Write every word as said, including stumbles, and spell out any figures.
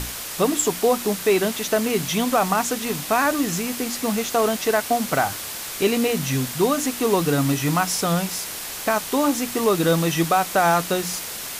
Vamos supor que um feirante está medindo a massa de vários itens que um restaurante irá comprar. Ele mediu doze quilogramas de maçãs, quatorze quilogramas de batatas,